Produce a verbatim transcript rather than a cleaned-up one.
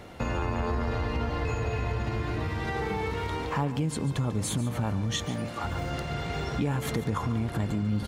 هرگز اون تابستون رو فراموش نمی‌کنم. یه هفته به خونه قدیمی